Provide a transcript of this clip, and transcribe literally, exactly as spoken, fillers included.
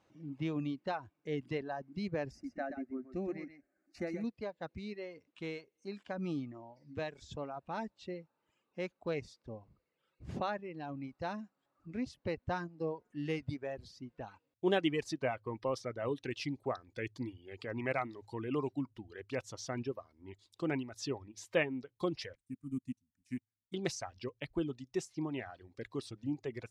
di unità e della diversità di culture ci aiuti a capire che il cammino verso la pace è questo, fare la unità rispettando le diversità. Una diversità composta da oltre cinquanta etnie che animeranno con le loro culture Piazza San Giovanni con animazioni, stand, concerti e prodotti tipici. Il messaggio è quello di testimoniare un percorso di integrazione